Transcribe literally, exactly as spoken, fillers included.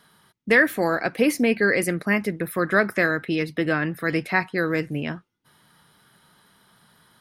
Therefore, a pacemaker is implanted before drug therapy is begun for the tachyarrhythmia.